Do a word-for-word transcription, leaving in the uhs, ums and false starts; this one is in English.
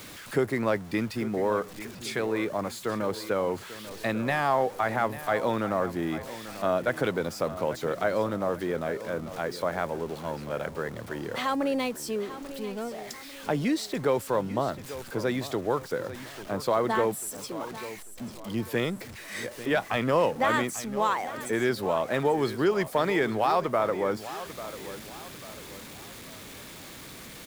cooking like Dinty Moore chili on a Sterno stove, and now I have I own an R V. Uh, that could have been a subculture. I own an R V, and I and I so I have a little home that I bring every year. How many nights do you, do you go there? I used to go for a month because I used to work there, and so I would That's go. Too much. You think? Yeah, I know. That's I mean, wild. It is wild. And what was really funny and wild about it was.